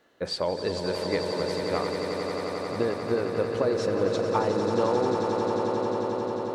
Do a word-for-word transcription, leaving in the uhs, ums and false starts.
Assault is the forgetfulness of God. The, the, the place in which I know